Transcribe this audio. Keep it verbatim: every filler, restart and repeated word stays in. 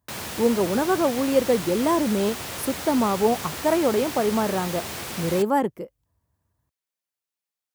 உங்க உணவக ஊழியர்கள் எல்லாருமே சுத்தமாவும் அக்கறையோடையும் பரிமாறுறாங்க. நிறைவா இருக்கு.